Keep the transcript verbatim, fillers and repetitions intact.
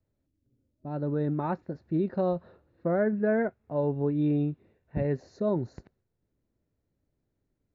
But we must speak further of in his songs.